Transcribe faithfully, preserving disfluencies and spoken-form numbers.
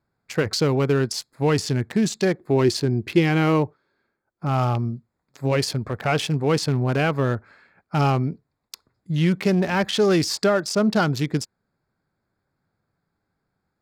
trick. So whether it's voice and acoustic, voice and piano, um, voice and percussion, voice and whatever, um, you can actually start, sometimes you could